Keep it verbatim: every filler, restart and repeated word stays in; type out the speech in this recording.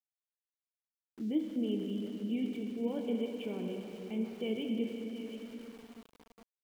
This may be due to poor electronics and stereo